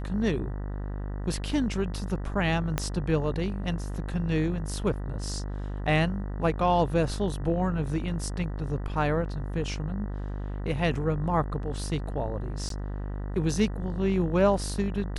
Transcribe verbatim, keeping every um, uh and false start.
canoe was kindred to the pram in stability and to the canoe in swiftness, and, like all vessels born of the instinct of the pirate and fisherman, it had remarkable sea qualities. It was equally well suited